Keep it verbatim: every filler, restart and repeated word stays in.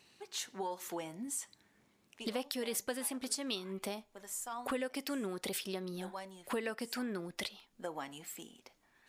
Il vecchio rispose semplicemente: quello che tu nutri, figlio mio, quello che tu nutri.